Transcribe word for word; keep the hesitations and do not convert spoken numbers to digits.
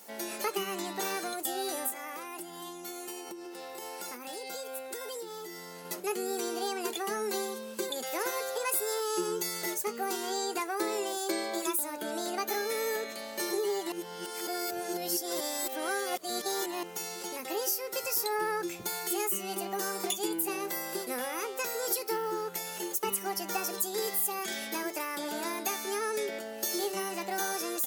пока не пробудился день. Рыбки в глубине, над ними дремлят волны, не тонут и во сне, спокойны и довольны, и на сотни миль вокруг не видят плывущие воды. На крышу петушок сел с ветерком крутиться, но отдохни чуток, спать хочет даже птица. До утра мы отдохнем и вновь закружим.